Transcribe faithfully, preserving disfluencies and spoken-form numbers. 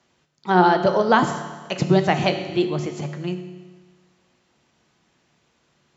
Uh, the o- last experience I had with it was in secondary